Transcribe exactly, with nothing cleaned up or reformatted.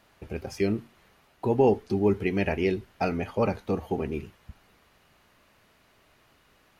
Interpretación, Cobo obtuvo el Premio Ariel al mejor actor juvenil.